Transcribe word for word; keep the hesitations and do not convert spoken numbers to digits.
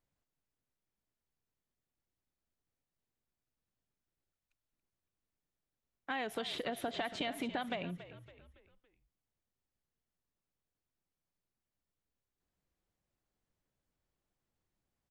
Ah, eu sou, ch- eu sou chatinha assim também.